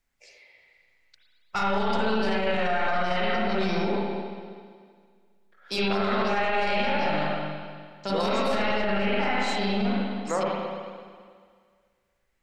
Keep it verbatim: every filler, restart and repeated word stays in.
A outra é a América do Rio. E o outro lugar é a Ilha Bela. Então, dois lugares eram bem pertinho. Não.